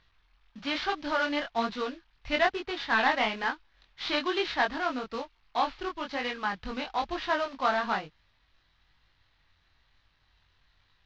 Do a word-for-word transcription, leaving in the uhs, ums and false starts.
যেসব ধরনের অজন থেরাপিতে সাড়া দেয় না সেগুলি সাধারণত অস্ত্রোপচারের মাধ্যমে অপসারণ করা হয়।